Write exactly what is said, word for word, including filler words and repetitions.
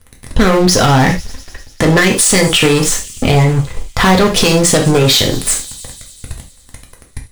poems are The Night Centuries and Tidal Kings of Nations.